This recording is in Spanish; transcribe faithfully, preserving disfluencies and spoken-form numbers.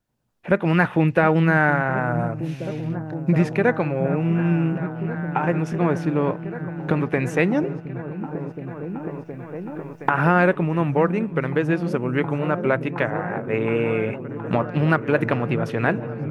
Era como una junta, una... Dice que era como un... Ay, no sé cómo decirlo. Cuando te enseñan. Ajá, era como un onboarding, pero en vez de eso se volvió como una plática de... mo- Una plática motivacional.